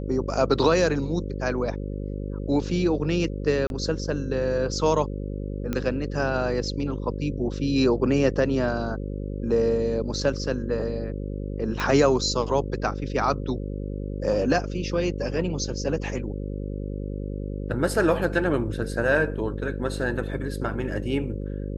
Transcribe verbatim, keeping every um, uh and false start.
بيبقى بتغير المود بتاع الواحد. وفي أغنية مسلسل سارة اللي غنتها ياسمين الخطيب، وفي أغنية تانية لمسلسل الحياة والسراب بتاع فيفي عبده. آه، لا في شوية أغاني مسلسلات حلوة. طب مثلا لو احنا طلعنا من المسلسلات وقلت لك مثلا انت بتحب تسمع مين قديم،